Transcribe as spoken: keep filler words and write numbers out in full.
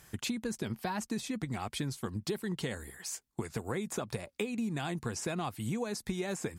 The cheapest and fastest shipping options from different carriers, with rates up to eighty-nine percent off U S P S and